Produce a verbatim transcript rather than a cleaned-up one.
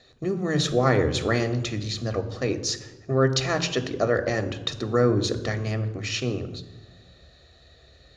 Numerous wires ran into these metal plates and were attached at the other end to the rows of dynamic machines.